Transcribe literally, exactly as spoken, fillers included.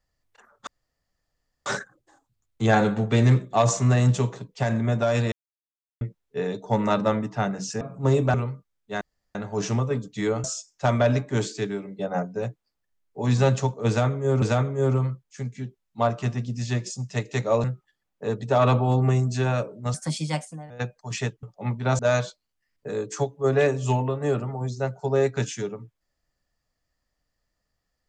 Yani bu benim aslında en çok kendime dair e, konulardan bir tanesi. Yapmayı ben yani, yani hoşuma da gidiyor. Tembellik gösteriyorum genelde. O yüzden çok özenmiyorum, özenmiyorum. Çünkü markete gideceksin, tek tek alın. E, bir de araba olmayınca nasıl taşıyacaksın eve poşet? Ama biraz der e, çok böyle zorlanıyorum. O yüzden kolaya kaçıyorum.